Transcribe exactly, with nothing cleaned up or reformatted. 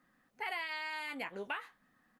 ท่าแดนอยากรู้ปะ